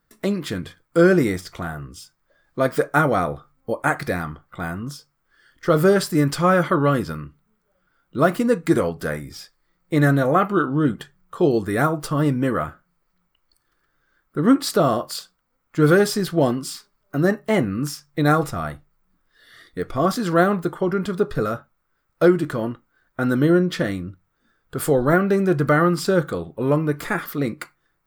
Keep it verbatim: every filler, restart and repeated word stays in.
Ancient, earliest clans, like the Awal or Akdam clans, traverse the entire horizon, like in the good old days, in an elaborate route called the Altai Mirror. The route starts, traverses once, and then ends in Altai. It passes round the quadrant of the Pillar, Oedicon, and the Mirren chain, before rounding the Debaran circle along the Kaf link